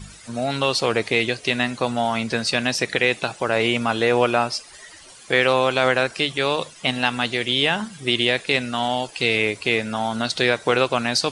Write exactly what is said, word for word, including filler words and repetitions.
mundo, sobre que ellos tienen como intenciones secretas por ahí, malévolas, pero la verdad que yo en la mayoría diría que no, que, que no, no estoy de acuerdo con eso,